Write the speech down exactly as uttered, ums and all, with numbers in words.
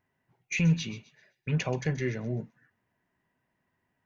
军籍，明朝政治人物。